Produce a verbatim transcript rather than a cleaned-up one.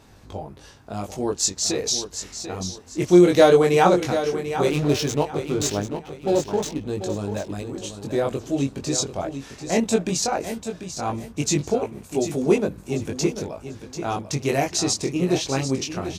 upon uh, for its success. Um, if we were to go to any other country where English is not the first language, well, of course you'd need to learn that language to be able to fully participate and to be safe. Um, it's important for, for women in particular um, to get access to English language training